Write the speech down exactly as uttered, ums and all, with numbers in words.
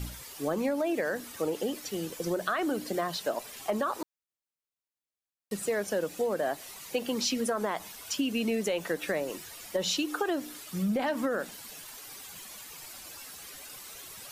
One year later, twenty eighteen, is when I moved to Nashville, and not to Sarasota, Florida, thinking she was on that T V news anchor train. Now, she could have never